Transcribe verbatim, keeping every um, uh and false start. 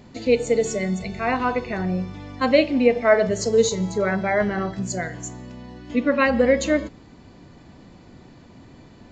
educate citizens in Cuyahoga County how they can be a part of the solution to our environmental concerns. We provide literature